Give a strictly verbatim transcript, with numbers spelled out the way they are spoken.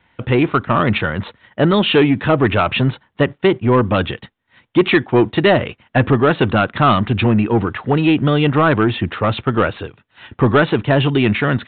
Pay for car insurance, and they'll show you coverage options that fit your budget. Get your quote today at Progressive dot com to join the over twenty-eight million drivers who trust Progressive. Progressive Casualty Insurance